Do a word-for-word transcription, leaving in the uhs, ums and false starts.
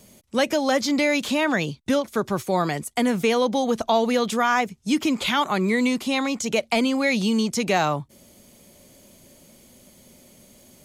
Like a legendary Camry, built for performance and available with all-wheel drive, you can count on your new Camry to get anywhere you need to go.